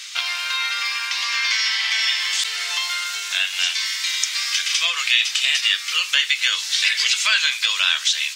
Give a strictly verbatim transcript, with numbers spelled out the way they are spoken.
And uh, the promoter gave Candy a little baby goat, and it was the funniest looking goat I ever seen.